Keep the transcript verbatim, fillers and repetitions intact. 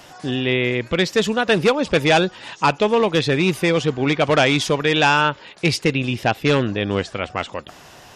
le prestes una atención especial a todo lo que se dice o se publica por ahí sobre la esterilización de nuestras mascotas.